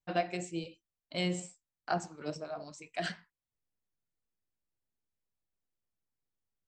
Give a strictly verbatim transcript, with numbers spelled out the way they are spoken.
La verdad que sí, es asombrosa la música.